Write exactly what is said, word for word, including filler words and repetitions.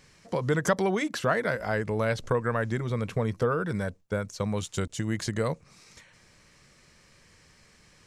Well, it's been a couple of weeks, right? I, I the last program I did was on the twenty-third, and that that's almost uh, two weeks ago.